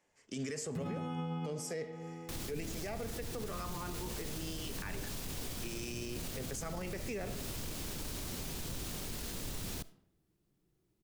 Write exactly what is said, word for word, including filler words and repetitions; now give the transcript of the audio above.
ingreso propio. Entonces yo le dije, ya perfecto, pero hagamos algo en mi área. Y empezamos a investigar.